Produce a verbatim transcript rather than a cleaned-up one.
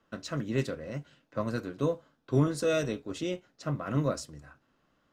참 이래저래 병사들도 돈 써야 될 곳이 참 많은 것 같습니다.